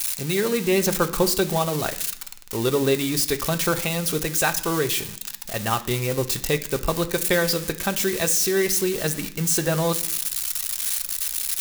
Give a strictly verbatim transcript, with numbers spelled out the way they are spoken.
In the early days of her Costa Guana life, the little lady used to clench her hands with exasperation at not being able to take the public affairs of the country as seriously as the incidental